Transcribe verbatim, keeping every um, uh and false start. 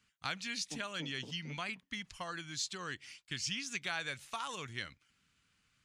I'm just telling you, he might be part of the story because he's the guy that followed him.